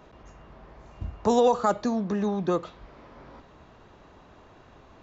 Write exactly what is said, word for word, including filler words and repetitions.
плохо ты ублюдок